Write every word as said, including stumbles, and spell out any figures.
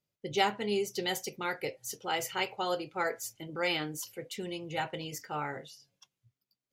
The Japanese domestic market supplies high-quality parts and brands for tuning Japanese cars.